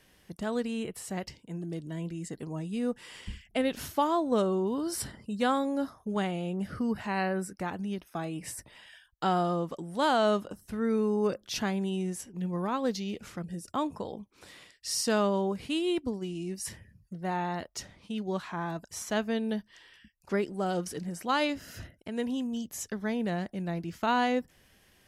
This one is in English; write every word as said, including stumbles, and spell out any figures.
fidelity. It's set in the mid nineties at N Y U, and it follows young Wang, who has gotten the advice of love through Chinese numerology from his uncle. So he believes that he will have seven great loves in his life, and then he meets Irena in ninety-five.